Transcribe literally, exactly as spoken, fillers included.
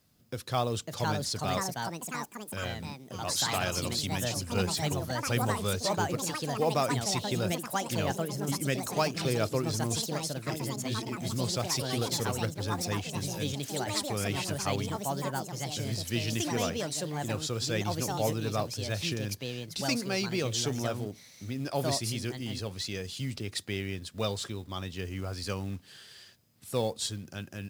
Of Carlo's of comments Carlo's about, comments about, comments about, um, um, about style, and obviously you mentioned vertical, play more vertical. What about in particular? What about in particular? You made it quite clear. I thought it was the most. You made it quite clear. I thought it was the most articulate sort of representation. It was the most articulate sort of representation and vision, if you like, explanation of how he not bothered about possession. His vision, if you like, you know, sort of saying he's not bothered about possession. Do you think maybe on some level? I mean, obviously he's he's obviously a hugely experienced, well-skilled manager who has his own thoughts and, and, and,